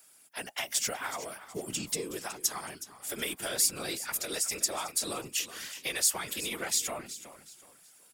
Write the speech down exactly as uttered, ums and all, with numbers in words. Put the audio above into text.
An extra hour, what would you do with that time? For me personally, after listening to Out to Lunch in a swanky new restaurant,